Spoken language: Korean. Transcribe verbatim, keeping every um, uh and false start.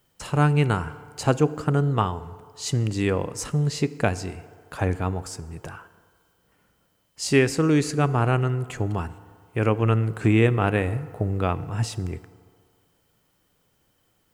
사랑이나 자족하는 마음, 심지어 상식까지 갉아먹습니다. 씨에스 루이스가 말하는 교만, 여러분은 그의 말에 공감하십니까?